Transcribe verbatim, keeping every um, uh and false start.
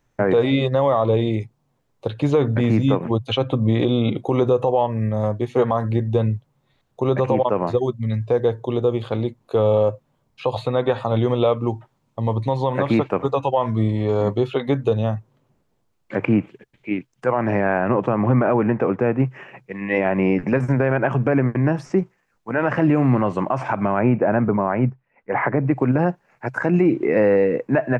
انت ايوه. ايه ناوي على ايه؟ تركيزك اكيد بيزيد طبعا. والتشتت بيقل، كل ده طبعا بيفرق معاك جدا. كل ده اكيد طبعا طبعا. بيزود من انتاجك، كل ده بيخليك آه، شخص ناجح عن اليوم اللي قبله. اما بتنظم اكيد نفسك كل طبعا. ده طبعا بي- بيفرق جدا يعني. اكيد اكيد طبعا. هي نقطه مهمه قوي اللي انت قلتها دي، ان يعني لازم دايما اخد بالي من نفسي، وان انا اخلي يوم منظم، اصحى بمواعيد، انام بمواعيد. الحاجات دي كلها هتخلي آه، لا